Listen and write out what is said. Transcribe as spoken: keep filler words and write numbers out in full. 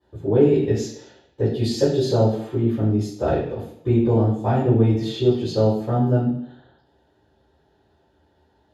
way is that you set yourself free from these type of people and find a way to shield yourself from them.